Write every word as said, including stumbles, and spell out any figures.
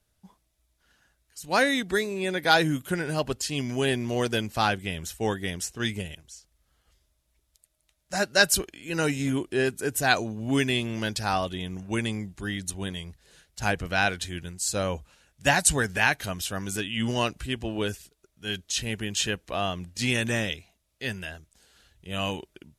Because why are you bringing in a guy who couldn't help a team win more than five games, four games, three games? That that's you know you it, it's that winning mentality, and winning breeds winning type of attitude, and so that's where that comes from. Is that you want people with the championship um, D N A in them, you know,